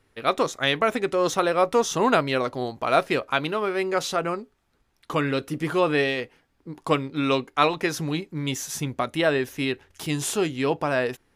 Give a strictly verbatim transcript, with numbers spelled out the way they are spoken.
alegatos. A mí me parece que todos los alegatos son una mierda como un palacio. A mí no me venga Sharon con lo típico de... Con lo, algo que es muy mi simpatía, de decir, ¿quién soy yo para decir